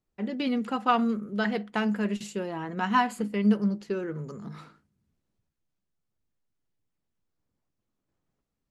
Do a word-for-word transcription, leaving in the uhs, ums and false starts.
Benim kafamda hepten karışıyor yani. Ben her seferinde unutuyorum bunu.